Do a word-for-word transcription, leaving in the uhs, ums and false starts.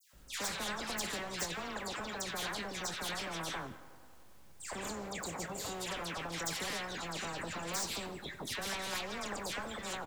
Karena kupu-kupu berangkatan pelajaran, alat-alat kesehatan, dan lain-lain memerlukan